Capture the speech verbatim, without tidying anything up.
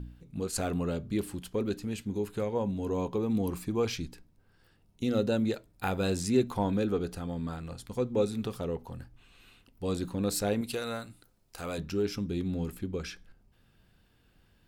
سرمربی فوتبال به تیمش میگفت که آقا مراقب مورفی باشید، این آدم یه عوضی کامل و به تمام معناست، میخواد بازیتون تو خراب کنه. بازیکن‌ها سعی میکردن توجهشون به این مورفی باشه.